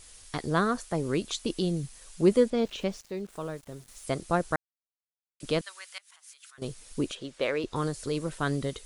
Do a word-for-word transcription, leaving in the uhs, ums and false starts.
At last they reached the inn, whither their chest soon followed them, sent by Bradley, together with their passage money, which he very honestly refunded.